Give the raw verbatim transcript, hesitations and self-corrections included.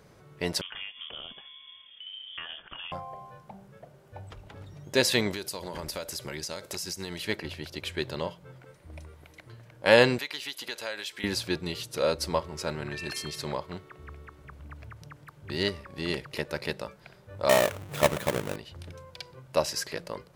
Hinter. Deswegen wird es auch noch ein zweites Mal gesagt. Das ist nämlich wirklich wichtig später noch. Ein wirklich wichtiger Teil des Spiels wird nicht äh, zu machen sein, wenn wir es jetzt nicht so machen. Weh, weh, Kletter, Kletter. Äh, Krabbel, Krabbel meine ich. Das ist Klettern.